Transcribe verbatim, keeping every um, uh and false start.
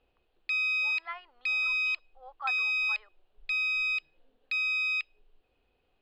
उनलाई निलु कि ओकलो भयो।